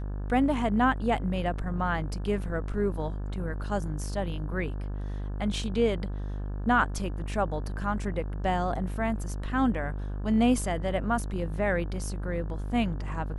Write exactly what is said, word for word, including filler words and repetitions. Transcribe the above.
Brenda had not yet made up her mind to give her approval to her cousin's studying Greek, and she did not take the trouble to contradict Belle and Francis Pounder when they said that it must be a very disagreeable thing to have a